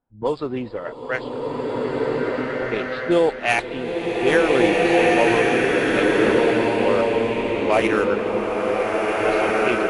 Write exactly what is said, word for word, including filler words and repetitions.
Both of these are at pressure. Okay, it's still acting barely slower, maybe a little more lighter.